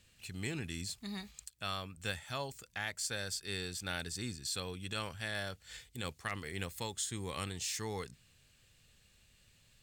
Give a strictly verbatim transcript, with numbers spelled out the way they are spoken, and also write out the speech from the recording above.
communities, mm-hmm. um, the health access is not as easy. So you don't have, you know, primary, you know, folks who are uninsured.